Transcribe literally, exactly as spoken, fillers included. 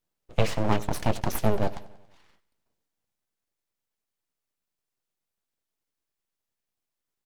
wer schon weiß, was gleich passieren wird.